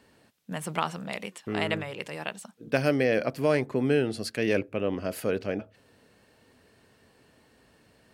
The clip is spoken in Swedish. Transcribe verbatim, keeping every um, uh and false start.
men så bra som möjligt. Mm. Och är det möjligt att göra det så? Det här med att vara en kommun som ska hjälpa de här företagen.